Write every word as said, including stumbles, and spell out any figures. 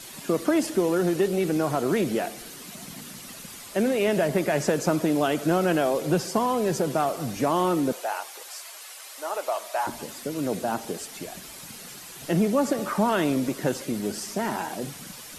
to a preschooler who didn't even know how to read yet. And in the end, I think I said something like, no, no, no, the song is about John the Baptist, not about Baptists. There were no Baptists yet. And he wasn't crying because he was sad.